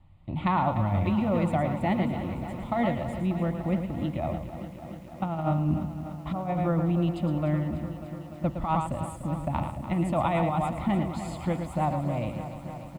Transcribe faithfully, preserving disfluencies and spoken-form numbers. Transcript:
and how. Right. The ego is our identity. It's part of us. We work with the ego. Um, however, we need to learn the process with that. And so ayahuasca kind of strips that away.